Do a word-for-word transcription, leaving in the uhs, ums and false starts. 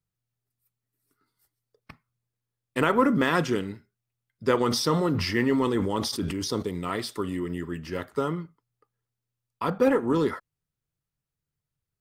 And I would imagine that when someone genuinely wants to do something nice for you and you reject them, I bet it really hurts.